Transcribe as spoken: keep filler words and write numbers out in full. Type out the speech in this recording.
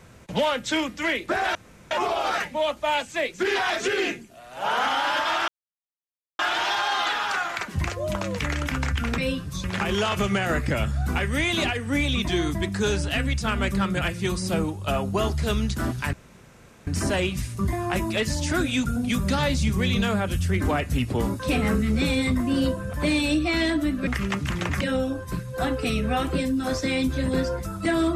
One, two, three. Bad boy. Four, five, six. B I G. Ah. I love America. I really, I really do, because every time I come here, I feel so uh, welcomed and safe. I, it's true, you you guys, you really know how to treat white people. Kevin and Andy, they have a great show on K-Rock in Los Angeles. Don't